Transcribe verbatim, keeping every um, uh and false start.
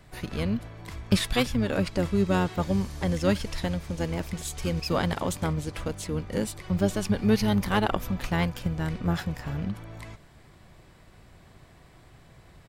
für ihn. Ich spreche mit euch darüber, warum eine solche Trennung von seinem Nervensystem so eine Ausnahmesituation ist und was das mit Müttern, gerade auch von Kleinkindern, machen kann.